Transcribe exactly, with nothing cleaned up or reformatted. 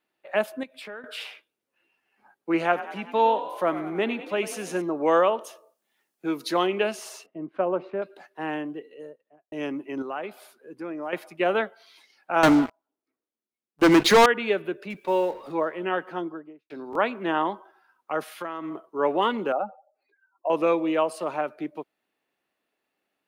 ethnic church. We have people from many places in the world who've joined us in fellowship and in, in life, doing life together. Um, the majority of the people who are in our congregation right now are from Rwanda, although we also have people